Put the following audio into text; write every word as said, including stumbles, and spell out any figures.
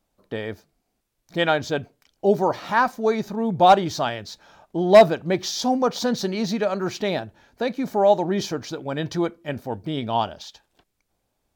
Dave. K nine said, over halfway through Body Science. Love it. Makes so much sense and easy to understand. Thank you for all the research that went into it and for being honest.